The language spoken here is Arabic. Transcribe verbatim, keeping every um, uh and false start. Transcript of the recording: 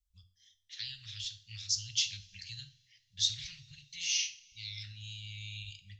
الحقيقة ما حش- ما حصلتش قبل كده. بصراحة ما كنتش يعني